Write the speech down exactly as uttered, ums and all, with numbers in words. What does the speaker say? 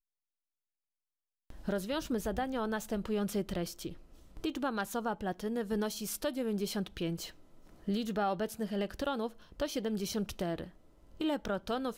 Rozwiążmy zadanie o następującej treści. Liczba masowa platyny wynosi sto dziewięćdziesiąt pięć. Liczba obecnych elektronów to siedemdziesiąt cztery. Ile protonów